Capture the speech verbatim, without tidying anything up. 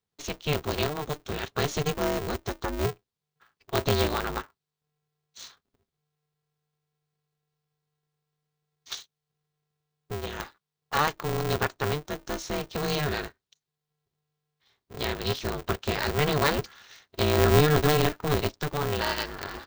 Así que podríamos postular para ese tipo de puestos también. ¿O te llegó nomás? Ya. Ah, como un departamento entonces, ¿qué voy a hablar? Ya, brillo, porque al menos igual, eh, lo mío no puede quedar como directo con la,